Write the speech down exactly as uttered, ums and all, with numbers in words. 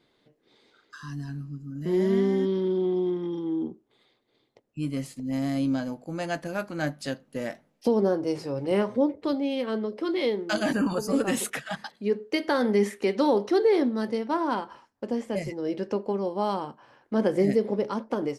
あ、なるほどうね。ーん。いいですね。今お米が高くなっちゃって。そうなんですよね。本当に、あの、去年、長野もそ米がうですか。言ってたんですけど、去年までは、私たちええ、のいるところは、まだ全ええ。然米あったんです。